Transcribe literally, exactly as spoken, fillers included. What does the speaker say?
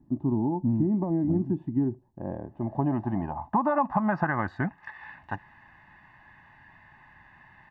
않도록 음. 개인 방역에 힘쓰시길 에, 좀 권유를 드립니다. 또 다른 판매 사례가 있어요?